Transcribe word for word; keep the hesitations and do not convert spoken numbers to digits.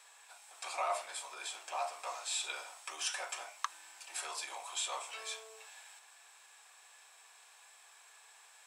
De begrafenis van deze platenbaas uh, Bruce Kaplan, die veel te jong gestorven is.